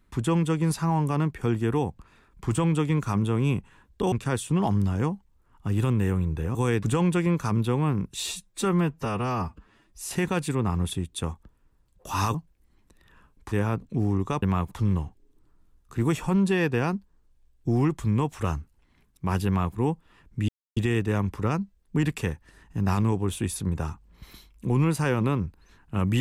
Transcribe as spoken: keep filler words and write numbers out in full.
부정적인 상황과는 별개로 부정적인 감정이 떠오르게 할 수는 없나요? 아, 이런 내용인데요. 그거의 부정적인 감정은 시점에 따라 세 가지로 나눌 수 있죠. 과거에 대한 우울과 마지막 분노, 그리고 현재에 대한 우울, 분노, 불안, 마지막으로 미래에 대한 불안, 뭐 이렇게 나누어 볼 수 있습니다. 오늘 사연은